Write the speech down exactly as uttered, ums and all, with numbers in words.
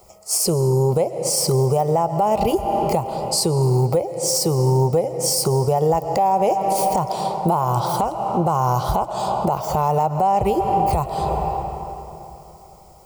Sube, sube a la barriga, sube, sube, sube a la cabeza, baja, baja, baja a la barriga.